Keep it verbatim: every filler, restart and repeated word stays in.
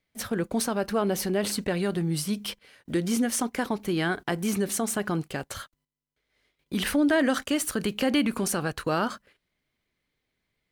le Conservatoire national supérieur de musique de dix-neuf cent quarante et un à dix-neuf cent cinquante-quatre. Il fonda l'Orchestre des cadets du Conservatoire